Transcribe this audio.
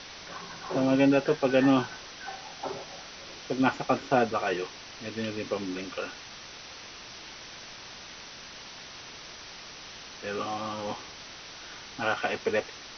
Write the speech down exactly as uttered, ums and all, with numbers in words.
So maganda to pag ano, pag nasa kalsada kayo, ito nyo din pang blinker. Pero nakaka-epileptic